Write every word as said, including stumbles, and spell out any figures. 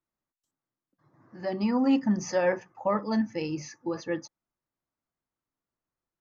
The newly conserved Portland face was retired.